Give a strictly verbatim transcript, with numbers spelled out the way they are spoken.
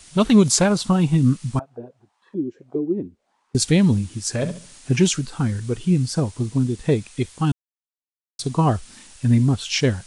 Nothing would satisfy him but that the two should go in. His family, he said, had just retired, but he himself was going to take a final cigar, and they must share it.